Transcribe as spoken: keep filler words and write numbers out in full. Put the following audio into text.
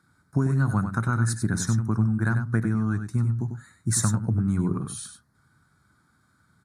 Pueden aguantar la respiración por un gran periodo de tiempo y son omnívoros.